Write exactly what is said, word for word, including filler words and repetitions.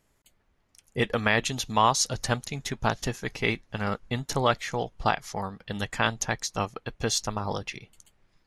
It imagines Mauss attempting to pontificate an intellectual platform in the context of epistemology.